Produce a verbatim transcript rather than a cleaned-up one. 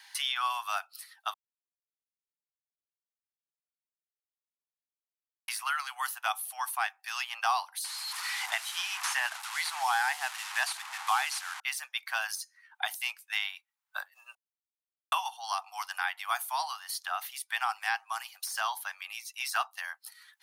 C E O of a of he's literally worth about four or five billion dollars. And he said the reason why I have an investment advisor isn't because I think they uh, know a whole lot more than I do. I follow this stuff. He's been on Mad Money himself. I mean, he's he's up there.